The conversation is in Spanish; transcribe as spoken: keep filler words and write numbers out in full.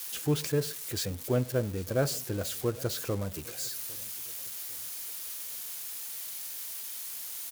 los fusiles que se encuentran detrás de las puertas cromáticas.